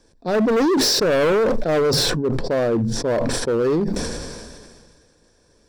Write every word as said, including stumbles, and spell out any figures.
I believe so, Alice replied thoughtfully.